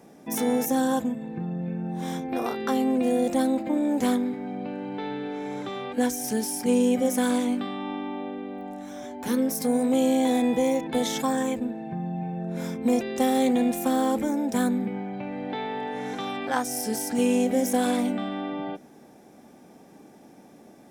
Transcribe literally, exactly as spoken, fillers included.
zu sagen, nur ein Gedanken, dann lass es Liebe sein. Kannst du mir ein Bild beschreiben mit deinen Farben, dann lass es Liebe sein.